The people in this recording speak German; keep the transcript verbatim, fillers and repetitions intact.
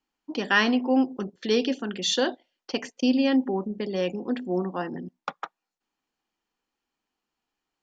die Reinigung und Pflege von Geschirr, Textilien, Bodenbelägen und Wohnräumen.